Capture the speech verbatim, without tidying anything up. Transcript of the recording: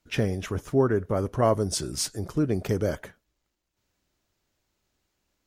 change were thwarted by the provinces, including Quebec.